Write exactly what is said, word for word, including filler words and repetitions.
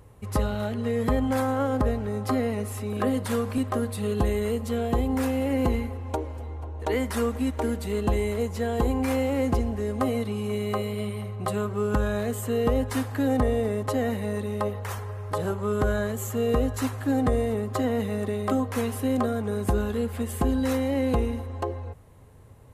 चाल है नागन जैसी रे जोगी तुझे ले जाएंगे, रे जोगी तुझे ले जाएंगे जिंद मेरी ये। जब ऐसे चिकने चेहरे, जब ऐसे चिकने चेहरे तो कैसे ना नजर फिसले।